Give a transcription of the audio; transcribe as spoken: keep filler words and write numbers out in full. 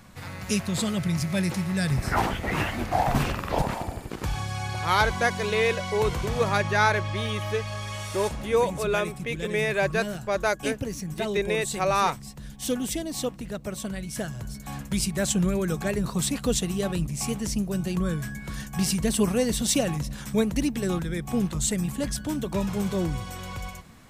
Estos son los principales titulares. भारतक लेल ओ दू हजार बीस टोक्यो ओलंपिक में रजत पदक जीतने छलाह. Soluciones ópticas personalizadas. Visita su nuevo local en José Escocería veintisiete cincuenta y nueve. Visita sus redes sociales o en doble u doble u doble u punto semiflex punto com punto uy.